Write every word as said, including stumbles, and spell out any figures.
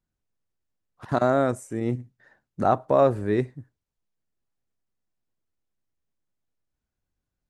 Ah, sim. Dá pra ver.